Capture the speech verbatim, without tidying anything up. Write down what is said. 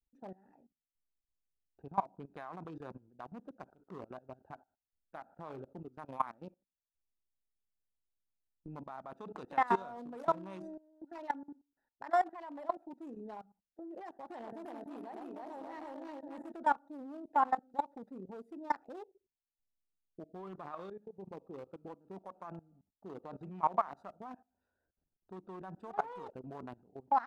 sai hại. Thế họ khuyến cáo là bây giờ mình đóng hết tất cả các cửa lại và thật tạm thời là không được ra ngoài ấy. Nhưng mà bà bà chốt cửa chặt chưa? Mấy ông hay là bạn ơi, hay là mấy ông phù thủy nhỉ? Tôi nghĩ là có thể là có thể là thủy đấy, thủy đấy. Ngày ngày tôi đọc thì nhưng toàn là do phù thủy hồi sinh lại ấy. Ôi bà ơi, tôi vừa mở cửa tầng một tôi có toàn cửa toàn dính máu bà, sợ quá. Tôi tôi đang chốt tại cửa tầng một này. Ôi. Khóa